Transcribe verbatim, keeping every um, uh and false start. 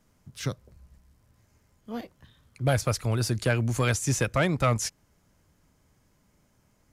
Shot. Oui. Ben, c'est parce qu'on laisse le caribou forestier s'éteindre, tandis